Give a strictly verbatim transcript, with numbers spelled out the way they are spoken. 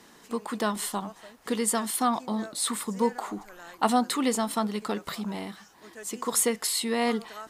beaucoup d'enfants, que les enfants ont, souffrent beaucoup, avant tout les enfants de l'école primaire. Ces cours sexuels